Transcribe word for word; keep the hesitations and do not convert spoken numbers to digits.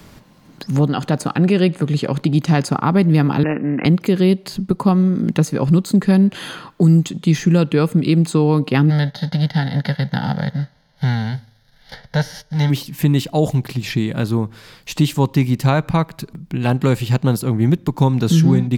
wurden auch dazu angeregt, wirklich auch digital zu arbeiten. Wir haben alle ein Endgerät bekommen, das wir auch nutzen können. Und die Schüler dürfen ebenso gerne mit digitalen Endgeräten arbeiten. Hm. Das nämlich finde ich auch ein Klischee. Also Stichwort Digitalpakt. Landläufig hat man es irgendwie mitbekommen, dass mhm. Schulen